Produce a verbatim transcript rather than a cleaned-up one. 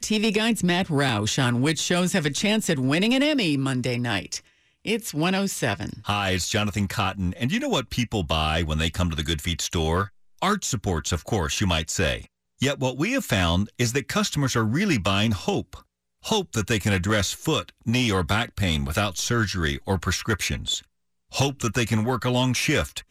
T V Guide's Matt Roush on which shows have a chance at winning an Emmy Monday night. It's one oh seven. Hi, it's Jonathan Cotton. And you know what people buy when they come to the Good Feet store? Art supports, of course, you might say. Yet what we have found is that customers are really buying hope. Hope that they can address foot, knee, or back pain without surgery or prescriptions. Hope that they can work a long shift